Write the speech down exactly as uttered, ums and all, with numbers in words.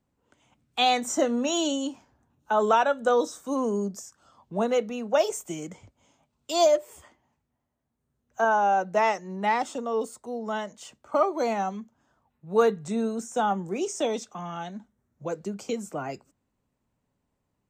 And to me, a lot of those foods wouldn't be wasted if uh, that National School Lunch Program would do some research on what do kids like.